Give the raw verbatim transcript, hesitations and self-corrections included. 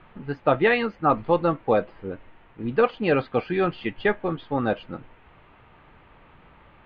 wystawiając nad wodę płetwy, widocznie rozkoszując się ciepłem słonecznym.